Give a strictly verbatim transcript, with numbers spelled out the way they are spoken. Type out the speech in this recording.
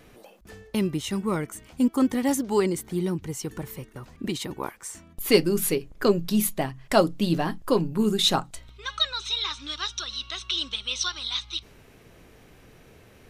En Vision Works encontrarás buen estilo a un precio perfecto. Vision Works. Seduce, conquista, cautiva con Voodoo Shot. ¿No conocen las nuevas toallitas Clean Bebé Suave Elástico?